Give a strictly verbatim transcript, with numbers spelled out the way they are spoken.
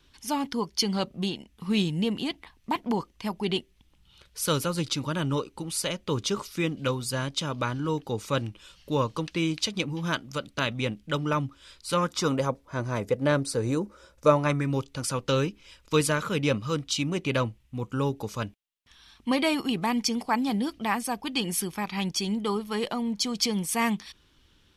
do thuộc trường hợp bị hủy niêm yết bắt buộc theo quy định. Sở Giao dịch Chứng khoán Hà Nội cũng sẽ tổ chức phiên đấu giá chào bán lô cổ phần của công ty trách nhiệm hữu hạn vận tải biển Đông Long do Trường Đại học Hàng hải Việt Nam sở hữu vào ngày mười một tháng sáu tới với giá khởi điểm hơn chín mươi tỷ đồng một lô cổ phần. Mới đây, Ủy ban Chứng khoán Nhà nước đã ra quyết định xử phạt hành chính đối với ông Chu Trường Giang,